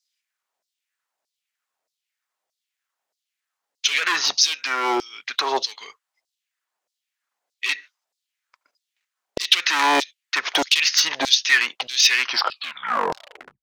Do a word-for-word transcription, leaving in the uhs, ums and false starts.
Je regardais des épisodes de, de temps en temps, quoi. Et, et toi, t'es, t'es plutôt quel style de série, de série qu'est-ce que t'aimes ?